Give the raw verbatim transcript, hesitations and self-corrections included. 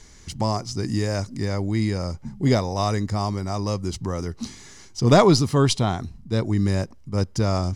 response that, yeah, yeah, we uh, we got a lot in common. I love this brother. So that was the first time that we met. But uh,